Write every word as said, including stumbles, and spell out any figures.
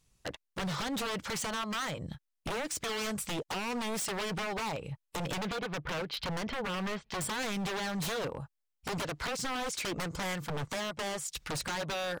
one hundred percent online. You'll experience the all-new Cerebral Way, an innovative approach to mental wellness designed around you. You'll get a personalized treatment plan from a therapist, prescriber,